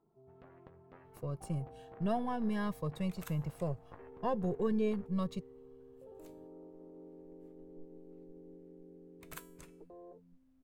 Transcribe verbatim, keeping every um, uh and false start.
fourteen n'ọnwa Mee afọ twenty twenty-four ọ bụ onye nnọchite